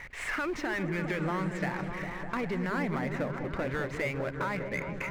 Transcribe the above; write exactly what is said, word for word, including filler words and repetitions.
Sometimes, Mister Longstaff, I deny myself the pleasure of saying what I think.